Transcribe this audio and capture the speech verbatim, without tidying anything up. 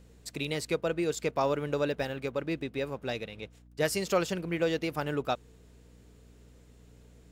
Screen है इसके ऊपर भी, उसके पावर विंडो वाले पैनल के ऊपर भी पीपीएफ अप्लाई करेंगे। जैसे इंस्टॉलेशन कंप्लीट हो जाती है फाइनल लुक आप